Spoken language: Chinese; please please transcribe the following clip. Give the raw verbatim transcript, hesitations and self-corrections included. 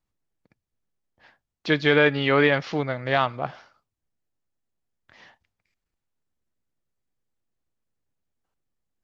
就觉得你有点负能量吧。